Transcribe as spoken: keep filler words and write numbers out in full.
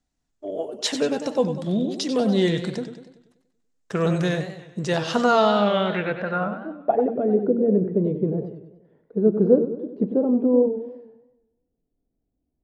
어, 책을 갖다가 무지 많이 읽거든? 그런데 이제 하나를 갖다가 빨리빨리 끝내는 편이긴 하지. 그래서 그 사- 집사람도